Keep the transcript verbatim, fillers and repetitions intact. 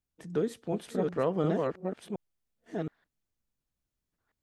Dois pontos pra prova, né? É,